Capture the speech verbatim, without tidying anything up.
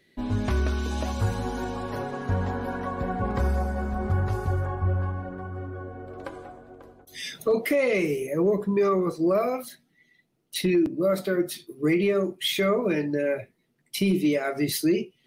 Okay, I welcome you all with love to Lost Arts Radio Show and uh, T V, obviously.